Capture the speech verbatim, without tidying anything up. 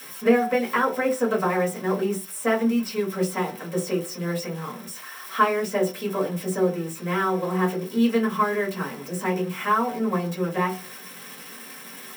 There have been outbreaks of the virus in at least seventy-two percent of the state's nursing homes. Heyer says people in facilities now will have an even harder time deciding how and when to evacuate.